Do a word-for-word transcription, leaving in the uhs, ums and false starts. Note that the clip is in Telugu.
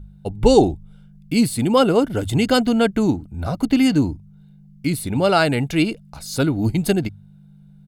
అబ్బో! ఈ సినిమాలో రజనీకాంత్ ఉన్నట్టు నాకు తెలియదు. ఈ సినిమాలో ఆయన ఎంట్రీ అస్సలు ఊహించనిది.